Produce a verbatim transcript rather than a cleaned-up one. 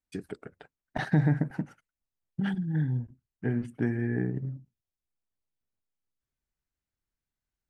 Sí, es perfecta. Este,